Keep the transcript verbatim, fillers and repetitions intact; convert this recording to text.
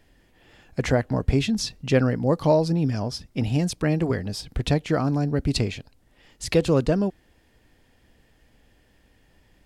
Attract more patients, generate more calls and emails, enhance brand awareness, protect your online reputation. Schedule a demo.